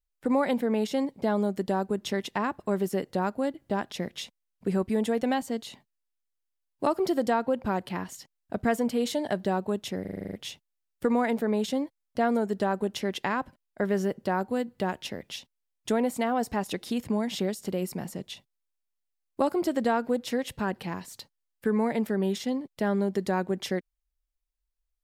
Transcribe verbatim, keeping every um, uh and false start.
For more information, download the Dogwood Church app or visit dogwood dot church. We hope you enjoyed the message. Welcome to the Dogwood Podcast, a presentation of Dogwood Church. For more information, download the Dogwood Church app or visit dogwood dot church. Join us now as Pastor Keith Moore shares today's message. Welcome to the Dogwood Church Podcast. For more information, download the Dogwood Church